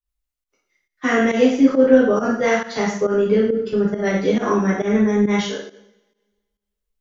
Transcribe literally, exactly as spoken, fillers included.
خرمگسی خود را به آن زخم چسبانیده بود که متوجه آمدن من نشد.